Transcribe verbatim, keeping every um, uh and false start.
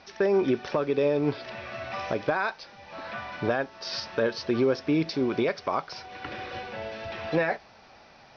thing, you plug it in like that. That's, that's the U S B to the Xbox. Next,